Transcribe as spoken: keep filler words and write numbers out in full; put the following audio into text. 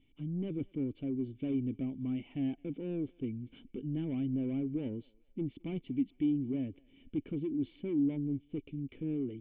I never thought I was vain about my hair of all things, but now I know I was, in spite of its being red, because it was so long and thick and curly.